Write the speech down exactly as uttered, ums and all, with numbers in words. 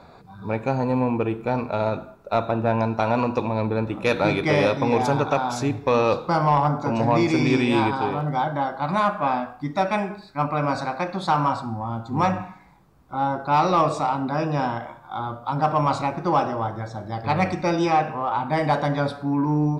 Mereka hanya memberikan uh, uh, panjangan tangan untuk mengambil tiket, tiket lah gitu ya. Pengurusan iya, tetap si pe, pemohon, pemohon sendiri, sendiri ya, gitu. Nggak ada. Karena apa? Kita kan mempelai masyarakat itu sama semua. Cuman hmm. uh, kalau seandainya uh, anggaplah masyarakat itu wajar-wajar saja. Hmm. Karena kita lihat oh, ada yang datang jam sepuluh,